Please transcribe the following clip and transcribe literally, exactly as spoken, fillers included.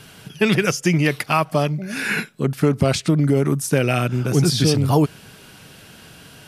wenn wir das Ding hier kapern und für ein paar Stunden gehört uns der Laden. Das uns ist ein bisschen schon raus.